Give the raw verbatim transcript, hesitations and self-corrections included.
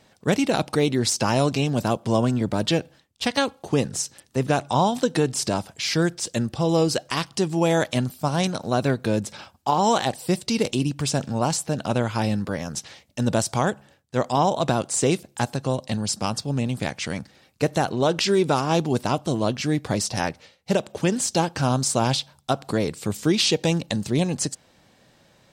Ready to upgrade your style game without blowing your budget? Check out Quince. They've got all the good stuff, shirts and polos, activewear, and fine leather goods, all at fifty to eighty percent less than other high-end brands. And the best part? They're all about safe, ethical, and responsible manufacturing. Get that luxury vibe without the luxury price tag. Hit up quince.com slash upgrade for free shipping and three sixty.